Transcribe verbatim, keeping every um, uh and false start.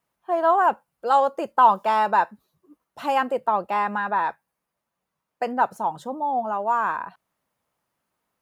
เฮ้ย แล้วแบบเราติดต่อแกแบบ พยายามติดต่อแกมาแบบ เป็นแบบ สอง ชั่วโมงแล้วอะ